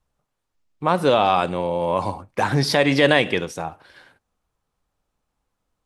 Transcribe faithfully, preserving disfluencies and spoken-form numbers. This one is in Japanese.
まずは、あの、断捨離じゃないけどさ、